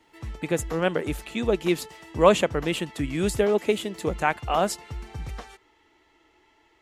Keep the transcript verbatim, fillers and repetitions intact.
Because remember, if Cuba gives Russia permission to use their location to attack us,